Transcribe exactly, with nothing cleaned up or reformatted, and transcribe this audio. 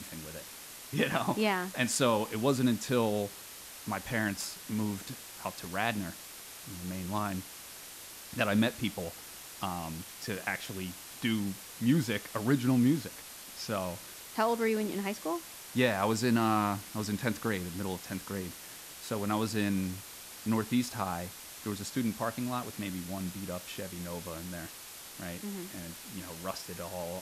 anything with it, you know? Yeah. And so it wasn't until my parents moved out to Radnor, in the main line, that I met people um, to actually do music, original music. So. How old were you in, in high school? Yeah, I was in uh, I was in tenth grade, the middle of tenth grade. So when I was in Northeast High, there was a student parking lot with maybe one beat up Chevy Nova in there, right? Mm-hmm. And, you know, rusted all